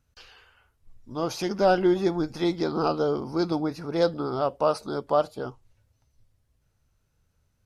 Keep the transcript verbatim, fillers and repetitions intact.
Но всегда людям интриги надо выдумать вредную, опасную партию.